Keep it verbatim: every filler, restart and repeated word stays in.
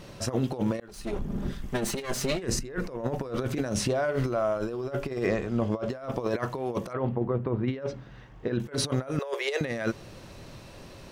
a un comercio. Me decía, sí, es cierto, vamos a poder refinanciar la deuda que nos vaya a poder acogotar un poco estos días. El personal no viene al